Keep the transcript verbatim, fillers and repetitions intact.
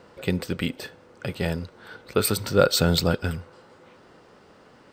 into the beat again. So let's listen to that sounds like then.